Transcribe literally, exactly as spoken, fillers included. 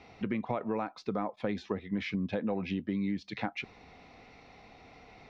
They've been quite relaxed about face recognition technology being used to capture